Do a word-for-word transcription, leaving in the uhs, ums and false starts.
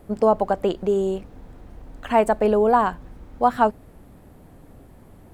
ตัวปกติดีใครจะไปรู้ล่ะว่าเขา